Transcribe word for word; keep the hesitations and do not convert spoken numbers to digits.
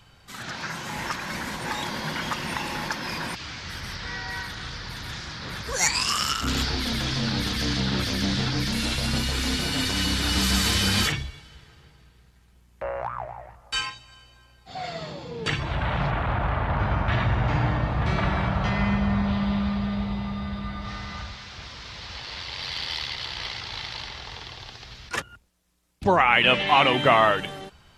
Bride of AutoGuard.